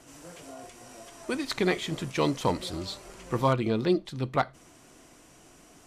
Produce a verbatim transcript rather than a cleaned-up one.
With its connection to John Thompson's, providing a link to the Black